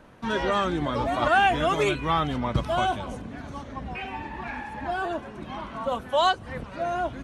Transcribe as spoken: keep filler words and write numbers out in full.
On the ground, you motherfucker. Get on the ground, you motherfuckers. What the fuck?